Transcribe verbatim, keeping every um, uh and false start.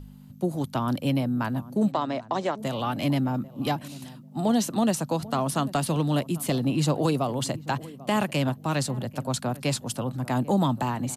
puhutaan enemmän, kumpaa me ajatellaan enemmän. Ja monessa, monessa kohtaa on saanut, tai se on ollut mulle itselleni iso oivallus, että tärkeimmät parisuhdetta koskevat keskustelut mä käyn oman pääni